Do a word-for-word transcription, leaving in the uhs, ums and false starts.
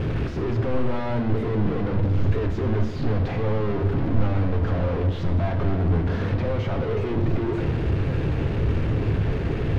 It's, it's going on in, in a, it's in this, you know, Taylor nine, they call it, it's the back room of the Taylor shop. It, it, it,